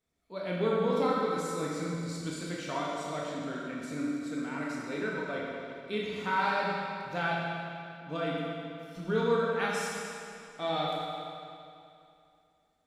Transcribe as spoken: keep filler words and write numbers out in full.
Well, and we're, we'll talk about this, like some specific shot selection for in cinem, cinematics later, but like it had that like thriller-esque uh,